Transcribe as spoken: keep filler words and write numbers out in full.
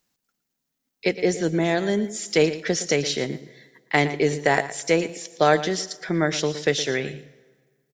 It is the Maryland state crustacean and is that state's largest commercial fishery.